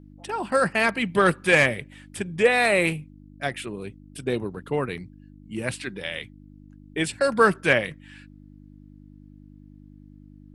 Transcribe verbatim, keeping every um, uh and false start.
tell her happy birthday. Today, actually, today we're recording. Yesterday is her birthday.